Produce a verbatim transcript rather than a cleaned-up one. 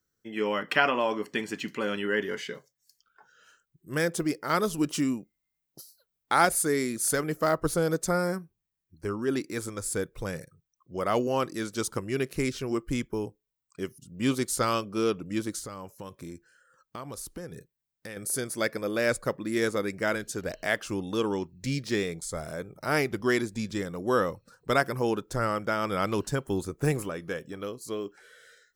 your catalog of things that you play on your radio show? Man, to be honest with you, I say seventy-five percent of the time, there really isn't a set plan. What I want is just communication with people. If music sound good, the music sound funky, I'ma spin it. And since like in the last couple of years, I done got into the actual literal DJing side. I ain't the greatest D J in the world, but I can hold the time down and I know tempos and things like that, you know? So